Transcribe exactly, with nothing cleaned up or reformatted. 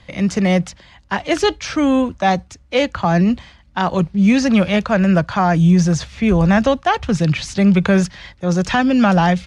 internet. Uh, is it true that aircon uh, or using your aircon in the car uses fuel? And I thought that was interesting because there was a time in my life